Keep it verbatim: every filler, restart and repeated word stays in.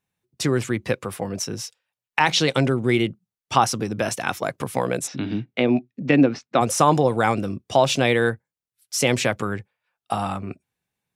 two or three Pitt performances. Actually underrated possibly the best Affleck performance. Mm-hmm. And then the, the ensemble around them, Paul Schneider, Sam Shepard, um,